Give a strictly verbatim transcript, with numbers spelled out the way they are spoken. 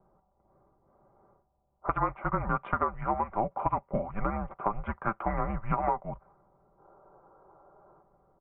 하지만 최근 며칠간 위험은 더욱 커졌고 이는 전직 대통령이 위험하고